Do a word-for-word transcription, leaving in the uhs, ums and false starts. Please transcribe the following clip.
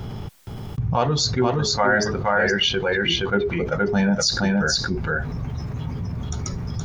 Autoscoop requires the playership to equip the planet scooper.